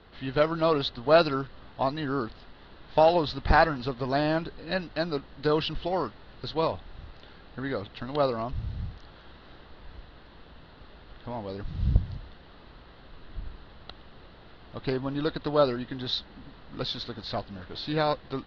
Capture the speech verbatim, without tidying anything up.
if you've ever noticed, the weather on the Earth follows the patterns of the land and, and the, the ocean floor as well. Here we go. Turn the weather on. Come on, weather. Okay, when you look at the weather, you can just, let's just look at South America. See how the,